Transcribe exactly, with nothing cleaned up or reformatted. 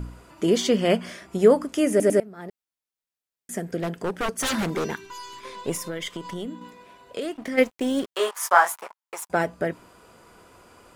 उद्देश्य है योग के जरिए मानसिक संतुलन को प्रोत्साहन देना। इस वर्ष की थीम एक धरती एक स्वास्थ्य इस बात पर